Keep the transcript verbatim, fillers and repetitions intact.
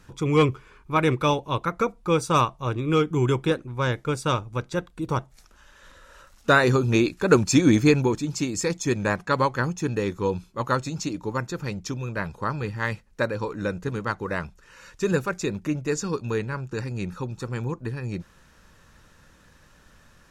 trung ương và điểm cầu ở các cấp cơ sở ở những nơi đủ điều kiện về cơ sở vật chất kỹ thuật. Tại hội nghị, các đồng chí Ủy viên Bộ Chính trị sẽ truyền đạt các báo cáo chuyên đề gồm báo cáo chính trị của Ban Chấp hành Trung ương Đảng khóa mười hai tại Đại hội lần thứ mười ba của Đảng, chiến lược phát triển kinh tế xã hội mười năm từ hai nghìn không trăm hai mươi mốt đến hai nghìn